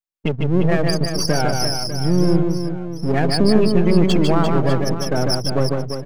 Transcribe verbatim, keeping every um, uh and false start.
If you have success, you, you absolutely can do what you want with that success, but